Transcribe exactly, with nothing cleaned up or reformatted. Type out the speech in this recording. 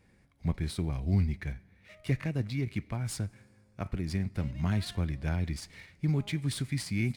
Uma pessoa única, que a cada dia que passa apresenta mais qualidades e motivos suficientes